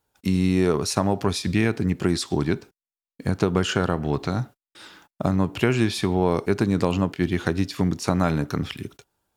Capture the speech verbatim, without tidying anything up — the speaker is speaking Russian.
И само по себе это не происходит. Это большая работа. Но прежде всего это не должно переходить в эмоциональный конфликт.